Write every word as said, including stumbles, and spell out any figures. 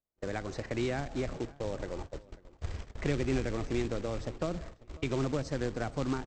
de la consejería y es justo reconocerlo. Creo que tiene el reconocimiento de todo el sector y, como no puede ser de otra forma,